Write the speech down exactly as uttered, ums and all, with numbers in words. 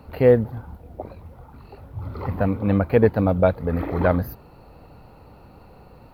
נמקד את, נמקד את המבט בנקודה מסוימת.